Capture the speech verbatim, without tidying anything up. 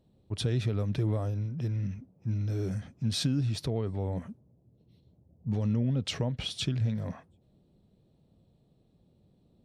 reportage, eller om det var en, en, en, øh, en sidehistorie, hvor, hvor nogle af Trumps tilhængere